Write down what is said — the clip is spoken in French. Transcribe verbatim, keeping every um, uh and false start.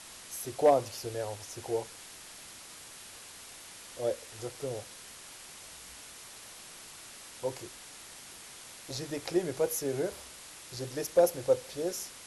C'est quoi un dictionnaire en fait? C'est quoi? Ouais, exactement. Ok. J'ai des clés mais pas de serrure. J'ai de l'espace mais pas de pièces.